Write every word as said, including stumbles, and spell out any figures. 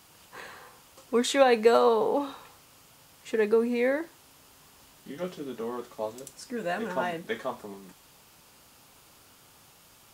Where should I go? Should I go here? You go to the door of the closet. Screw them. They come, they come from...